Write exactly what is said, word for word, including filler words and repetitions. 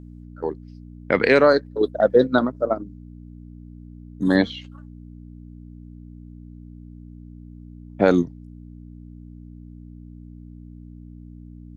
أقول. طب ايه رأيك لو اتقابلنا مثلا؟ ماشي. حلو.